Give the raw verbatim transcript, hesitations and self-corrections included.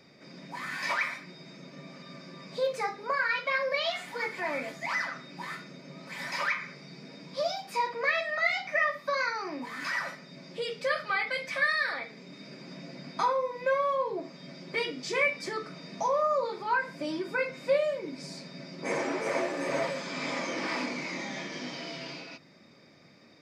He took my ballet slippers. He took my microphone. He took my baton. Oh no! Big Jet took all of our favorite things.